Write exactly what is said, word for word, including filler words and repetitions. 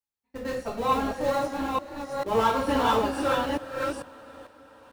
Law enforcement officers. Well, I was in office.